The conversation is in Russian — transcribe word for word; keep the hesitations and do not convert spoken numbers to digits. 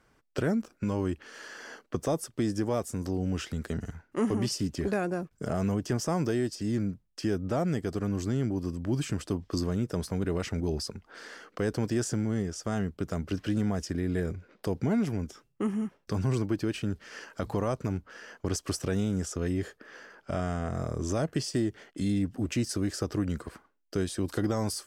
тренд новый – пытаться поиздеваться над злоумышленниками, угу. побесить их. Да, да. Но вы тем самым даете им те данные, которые нужны им будут в будущем, чтобы позвонить, там, условно говоря, вашим голосом. Поэтому вот если мы с вами там, предприниматели или топ-менеджмент, угу. то нужно быть очень аккуратным в распространении своих а, записей и учить своих сотрудников. То есть вот когда у нас